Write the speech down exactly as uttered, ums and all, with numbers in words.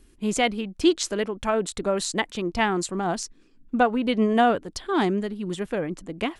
He said he'd teach the little toads to go snatching towns from us, but we didn't know at the time that he was referring to the Gaffer.